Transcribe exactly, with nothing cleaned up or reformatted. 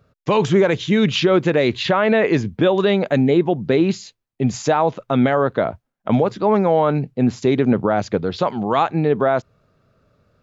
Folks, we got a huge show today. China is building a naval base in South America. And what's going on in the state of Nebraska? There's something rotten in Nebraska.